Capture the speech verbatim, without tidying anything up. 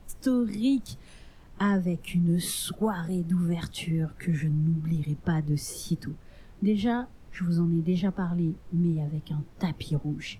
historique avec une soirée d'ouverture que je n'oublierai pas de sitôt. Déjà, je vous en ai déjà parlé, mais avec un tapis rouge.